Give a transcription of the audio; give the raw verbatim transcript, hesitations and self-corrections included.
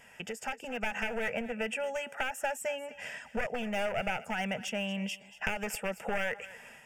Just talking about how we're individually processing what we know about climate change, how this report